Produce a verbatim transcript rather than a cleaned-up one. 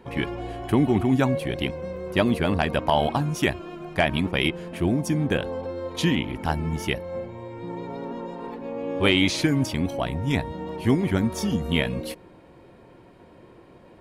月，中共中央决定将原来的宝安县改名为如今的志丹县。为深情怀念，永远纪念